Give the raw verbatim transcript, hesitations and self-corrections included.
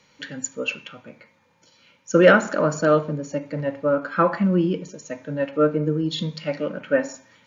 transversal topic. So we ask ourselves in the sector network, how can we as a sector network in the region tackle, address